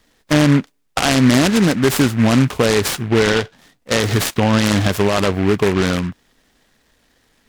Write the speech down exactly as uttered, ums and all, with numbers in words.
And I imagine that this is one place where a historian has a lot of wiggle room.